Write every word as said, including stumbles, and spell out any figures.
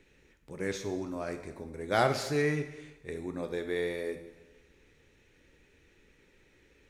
Por eso uno hay que congregarse, eh, uno debe